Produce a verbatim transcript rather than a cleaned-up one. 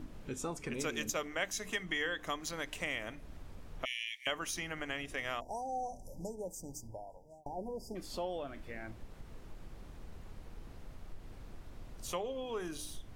It sounds Canadian. It's a, it's a Mexican beer. It comes in a can. I've never seen them in anything else. Oh, uh, maybe I've seen some bottles. I've never seen Sol in a can. Sol is